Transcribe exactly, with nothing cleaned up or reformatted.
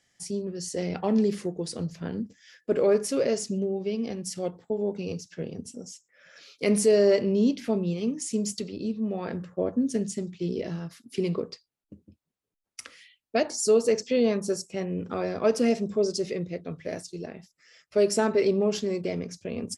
seen with a only focus on fun, but also as moving and thought-provoking experiences. And the need for meaning seems to be even more important than simply uh, feeling good. But those experiences can uh, also have a positive impact on players' real life. For example, emotional game experience